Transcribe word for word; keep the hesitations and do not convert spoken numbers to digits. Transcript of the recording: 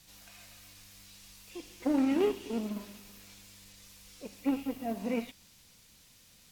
Che pulissimo! E qui cosa avrei